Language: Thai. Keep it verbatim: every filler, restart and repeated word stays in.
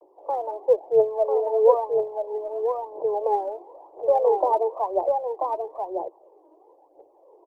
แต่หนังสือพิมพ์วันนี้ว่างวันนี้ว่างรู้ไหมเพื่อนหนูกลายเป็นข่าวใหญ่เพื่อนหนูกลายเป็นข่าวใหญ่